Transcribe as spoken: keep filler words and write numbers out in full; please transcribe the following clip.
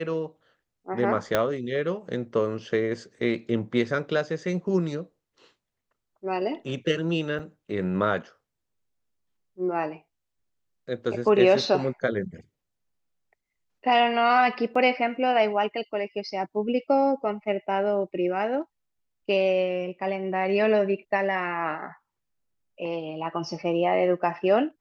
Ajá, demasiado dinero, entonces eh, empiezan clases en junio vale, y terminan en mayo. vale. Qué Entonces, ese es curioso. como el calendario. Claro, no, aquí por ejemplo da igual que el colegio sea público, concertado o privado, que el calendario lo dicta la, eh, la Consejería de Educación